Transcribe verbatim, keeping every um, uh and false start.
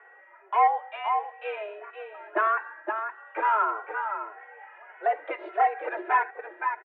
O N E dot com. Let's get straight to the fact, to the fact.